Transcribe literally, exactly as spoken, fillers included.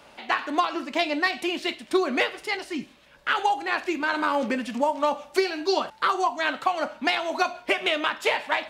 Doctor Martin Luther King in nineteen sixty-two in Memphis, Tennessee. I'm walking down the street, minding my own business, just walking off, feeling good. I walk around the corner, man woke up, hit me in my chest, right?